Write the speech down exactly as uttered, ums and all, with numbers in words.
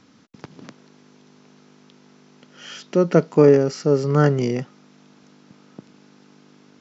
что такое сознание